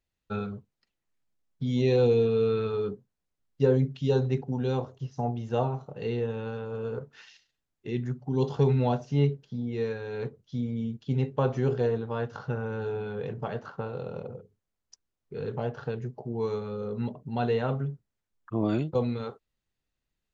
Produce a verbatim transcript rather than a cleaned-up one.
euh, qui est, euh, qui a une, qui a des couleurs qui sont bizarres et, euh, et du coup l'autre moitié qui, euh, qui, qui n'est pas dure, elle va être, euh, elle va être, euh, elle va être du coup euh, ma- malléable Ouais. comme,